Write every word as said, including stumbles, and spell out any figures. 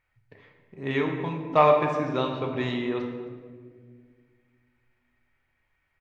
Eu, quando estava pesquisando sobre